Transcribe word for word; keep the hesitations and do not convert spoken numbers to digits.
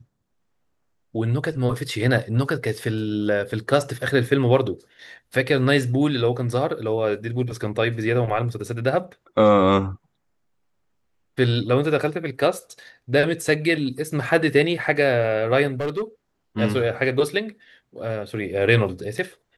والنكت ما وقفتش هنا، النكت كانت في ال... في الكاست في اخر الفيلم برضو. فاكر نايس بول اللي هو كان ظهر، اللي هو ديد بول بس كان طيب بزياده ومعاه المسدسات الذهب. اه اه. في ال... لو انت دخلت في الكاست ده متسجل اسم حد تاني، حاجه رايان برضو. آه امم. سوري، حاجه جوسلينج. آه سوري، آه رينولد اسف.